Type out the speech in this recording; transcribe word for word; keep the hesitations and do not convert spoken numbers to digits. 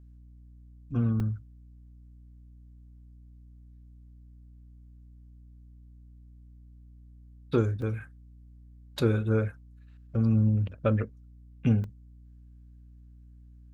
嗯。对对，对对，嗯，反正嗯。